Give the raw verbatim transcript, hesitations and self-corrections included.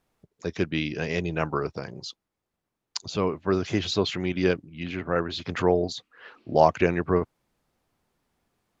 It could be any number of things. So for the case of social media, use your privacy controls, lock down your profile.